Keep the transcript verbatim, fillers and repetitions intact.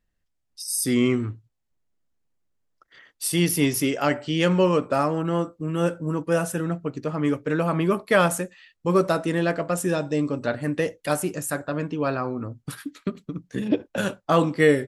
Sí, sí, sí, sí. Aquí en Bogotá uno, uno, uno puede hacer unos poquitos amigos, pero los amigos que hace, Bogotá tiene la capacidad de encontrar gente casi exactamente igual a uno. Aunque